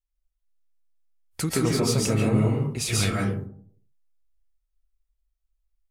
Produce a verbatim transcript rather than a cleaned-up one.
Tout est dans son sac à main et sur elle.